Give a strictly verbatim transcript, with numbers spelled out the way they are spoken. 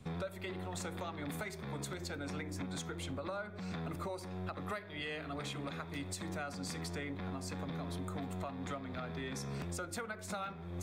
Don't forget you can also find me on Facebook or Twitter, and there's links in the description below. And of course, have a great new year, and I wish you all a happy two thousand sixteen, and I'll see if I can come up with some cool, fun drumming ideas. So until next time,